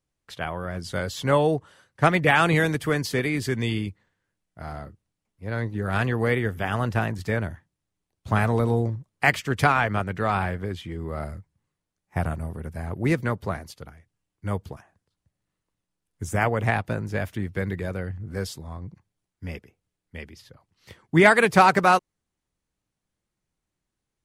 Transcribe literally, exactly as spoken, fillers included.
Next hour as uh, snow coming down here in the Twin Cities in the, uh, you know, you're on your way to your Valentine's dinner. Plan a little extra time on the drive as you uh, head on over to that. We have no plans tonight. No plans. Is that what happens after you've been together this long? Maybe. Maybe so. We are going to talk about